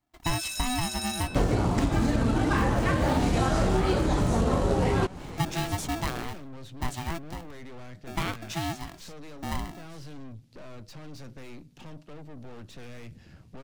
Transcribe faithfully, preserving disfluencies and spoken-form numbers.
So the eleven thousand uh, tons that they pumped overboard today